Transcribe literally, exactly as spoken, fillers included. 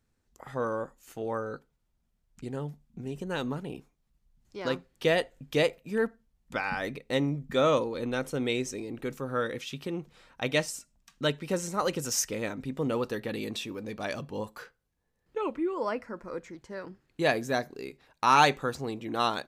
her for, you know, making that money. Yeah. Like, get get your bag and go, and that's amazing and good for her. If she can, I guess, like, because it's not like it's a scam. People know what they're getting into when they buy a book. No, people like her poetry, too. Yeah, exactly. I personally do not.